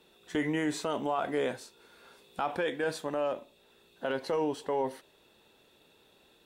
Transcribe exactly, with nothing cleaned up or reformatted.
So you can use something like this. I picked this one up at a tool store